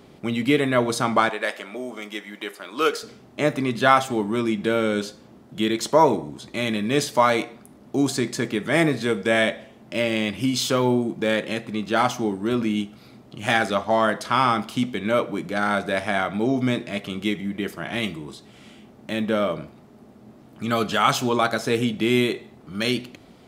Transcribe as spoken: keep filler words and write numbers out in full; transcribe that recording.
when you get in there with somebody that can move and give you different looks, Anthony Joshua really does get exposed. And in this fight, Usyk took advantage of that, and he showed that Anthony Joshua really has a hard time keeping up with guys that have movement and can give you different angles. And, um, you know, Joshua, like I said, he did make